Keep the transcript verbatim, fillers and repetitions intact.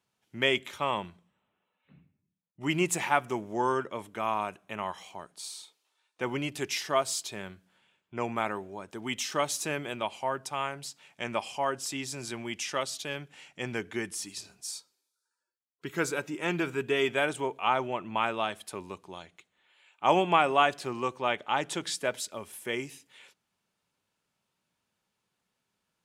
may come, we need to have the word of God in our hearts, that we need to trust him no matter what, that we trust him in the hard times and the hard seasons, and we trust him in the good seasons. Because at the end of the day, that is what I want my life to look like. I want my life to look like I took steps of faith